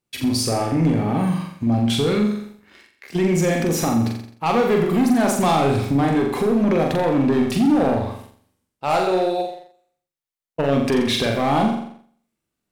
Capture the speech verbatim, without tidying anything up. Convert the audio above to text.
Ich muss sagen, ja, manche klingen sehr interessant. Aber wir begrüßen erstmal meine Co-Moderatorin, den Timo. Hallo. Und den Stefan.